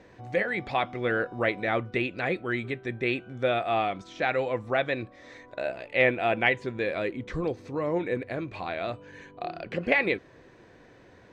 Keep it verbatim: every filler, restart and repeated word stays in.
Very popular right now, date night, where you get to date the uh, Shadow of Revan uh, and uh, Knights of the uh, Eternal Throne and Empire uh, companion.